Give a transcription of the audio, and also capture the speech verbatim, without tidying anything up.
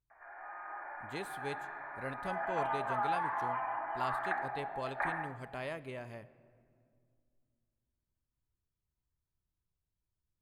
ਜਿਸ ਵਿੱਚ ਰਣਥੰਭੌਰ ਦੇ ਜੰਗਲਾਂ ਵਿੱਚੋਂ ਪਲਾਸਟਿਕ ਅਤੇ ਪੌਲੀਥੀਨ ਨੂੰ ਹਟਾਇਆ ਗਿਆ ਹੈ।